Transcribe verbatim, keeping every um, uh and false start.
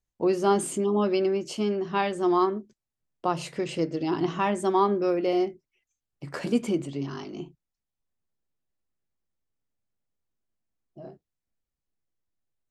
O yüzden sinema benim için her zaman baş köşedir. Yani her zaman böyle e, kalitedir yani. Evet.